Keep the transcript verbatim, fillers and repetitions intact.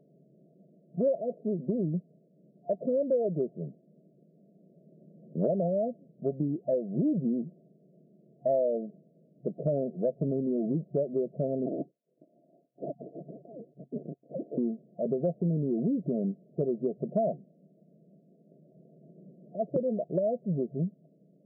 will actually be a combo edition. One half will be a review of the current WrestleMania week that we're currently uh, the WrestleMania weekend that is yet to come. I said in the last edition